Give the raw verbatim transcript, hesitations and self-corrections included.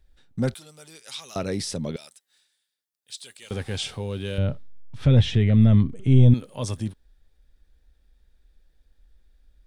Mert különben ő halálra isze magát. És tök érdekes, hogy a feleségem nem, én az a típus,